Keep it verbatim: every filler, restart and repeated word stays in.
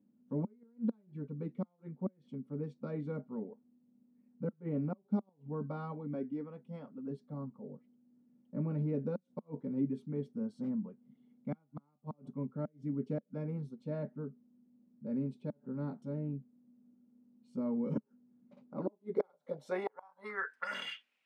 For we are in danger to be called in question for this day's uproar, there being no cause whereby we may give an account to this concourse. And when he had thus spoken, he dismissed the assembly. Guys, my iPod's going crazy, which that ends the chapter. That ends chapter nineteen. So, uh, I don't know if you guys can see it right here.